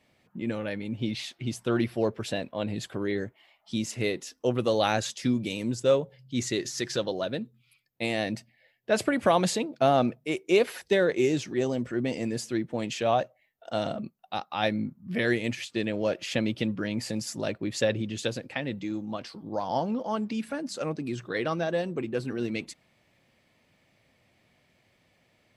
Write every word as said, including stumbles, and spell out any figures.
You know what I mean? He's he's thirty-four percent on his career. He's hit over the last two games, though. He's hit six of eleven. And that's pretty promising. Um, if there is real improvement in this three-point shot, um, I, I'm very interested in what Semi can bring, since, like we've said, he just doesn't kind of do much wrong on defense. I don't think he's great on that end, but he doesn't really make